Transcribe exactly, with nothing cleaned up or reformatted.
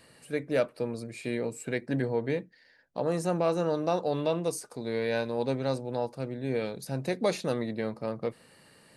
Sürekli yaptığımız bir şey, o sürekli bir hobi. Ama insan bazen ondan ondan da sıkılıyor yani, o da biraz bunaltabiliyor. Sen tek başına mı gidiyorsun kanka?